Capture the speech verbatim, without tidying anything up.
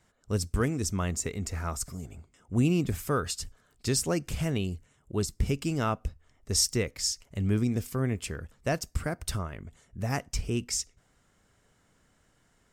Let's bring this mindset into house cleaning. We need to first, just like Kenny was picking up the sticks and moving the furniture, that's prep time. That takes